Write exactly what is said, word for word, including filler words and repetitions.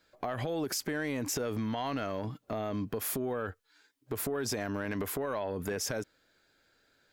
our whole experience of mono um, before before Xamarin and before all of this has